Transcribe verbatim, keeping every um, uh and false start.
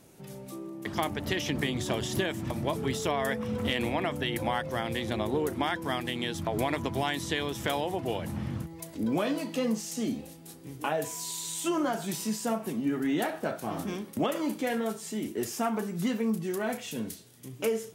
The competition being so stiff, what we saw in one of the mark roundings, and a Leeward mark rounding, is one of the blind sailors fell overboard. When you can see, as soon as you see something, you react upon. Mm-hmm. When you cannot see, is somebody giving directions. Mm-hmm. It's